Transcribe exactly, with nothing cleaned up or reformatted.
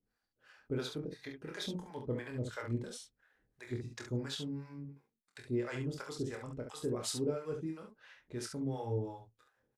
Pero es que creo que son como también en las carnitas, de que si te comes un... de que hay unos tacos que se llaman tacos de basura, algo así, ¿no? Que es como...